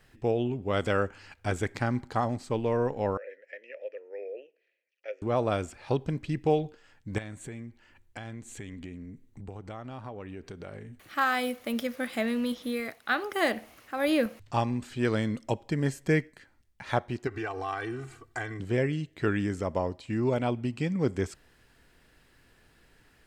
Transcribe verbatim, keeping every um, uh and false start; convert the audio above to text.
people, whether as a camp counselor or in any other role, as well as helping people, dancing, and singing. Bohdana, how are you today? Hi, thank you for having me here. I'm good. How are you? I'm feeling optimistic, happy to be alive, and very curious about you. And I'll begin with this.